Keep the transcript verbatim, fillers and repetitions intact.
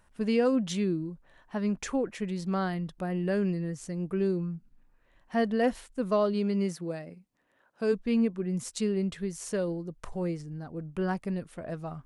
for the old Jew, having tortured his mind by loneliness and gloom, had left the volume in his way, hoping it would instill into his soul the poison that would blacken it forever.